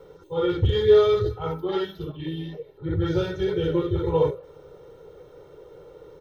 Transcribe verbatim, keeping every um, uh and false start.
For the period I'm going to be representing the Gote Club.